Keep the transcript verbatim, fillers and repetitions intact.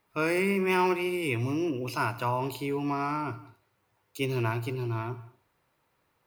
เฮ้ยไม่เอาดิมึงอุตส่าห์จองคิวมากินเถอะนะกินเถอะนะ